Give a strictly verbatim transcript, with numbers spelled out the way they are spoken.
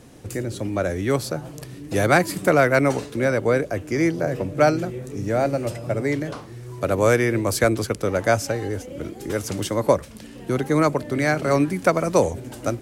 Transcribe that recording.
Son maravillosas y además existe la gran oportunidad de poder adquirirla, de comprarla y llevarla a nuestros jardines para poder ir hermoseando, ¿cierto?, de la casa y verse mucho mejor. Yo creo que es una oportunidad redondita para todos, tanto